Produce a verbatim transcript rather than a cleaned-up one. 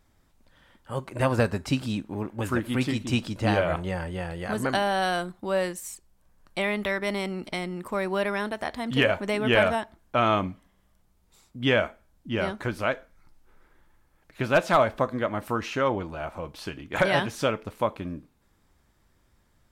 Okay, that was at the Tiki, was Freaky, the Freaky Tiki, Tiki Tavern. Yeah, yeah, yeah. yeah. Was, uh, was Aaron Durbin and, and Corey Wood around at that time too? Yeah. Were they were yeah. part of that? Um, yeah, yeah, because yeah. I, because that's how I fucking got my first show with Laugh Hub City. I yeah. had to set up the fucking